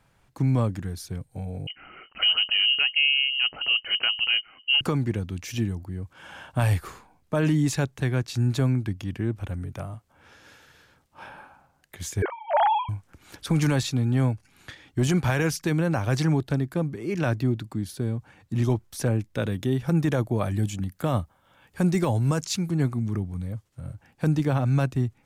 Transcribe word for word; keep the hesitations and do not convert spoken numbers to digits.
근무하기로 했어요. 어. 잠깐비라도 줄이려고요. 아이고, 빨리 이 사태가 진정되기를 바랍니다. 글쎄요. 송준아 씨는요, 요즘 바이러스 때문에 나가지를 못하니까 매일 라디오 듣고 있어요. 일곱 살 딸에게 현디라고 알려주니까 현디가 엄마 친구냐고 물어보네요. 어, 현디가 한마디